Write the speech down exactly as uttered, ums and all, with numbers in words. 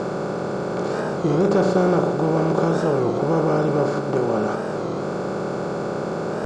Yali tasaana kugoba mukazi oyo kuba baali bafudde wala.